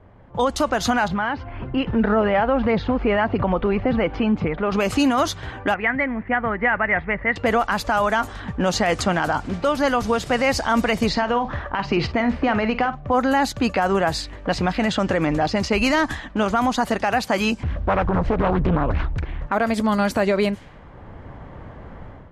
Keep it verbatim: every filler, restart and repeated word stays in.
Ocho personas más y rodeados de suciedad y, como tú dices, de chinches. Los vecinos lo habían denunciado ya varias veces, pero hasta ahora no se ha hecho nada. Dos de los huéspedes han precisado asistencia médica por las picaduras. Las imágenes son tremendas. Enseguida nos vamos a acercar hasta allí para conocer la última hora. Ahora mismo no está lloviendo.